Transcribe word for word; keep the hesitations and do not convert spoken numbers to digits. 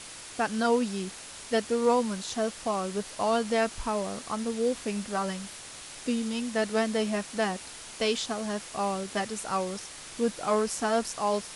But know ye, that the Romans shall fall with all their power on the Wolfing dwellings, deeming that when they have that, they shall have all that is ours, with ourselves also.